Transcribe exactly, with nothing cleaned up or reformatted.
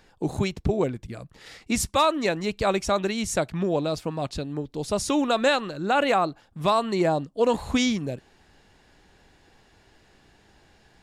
och skit på er lite grann. I Spanien gick Alexander Isak mållös från matchen mot Osasuna, men La Real vann igen och de skiner.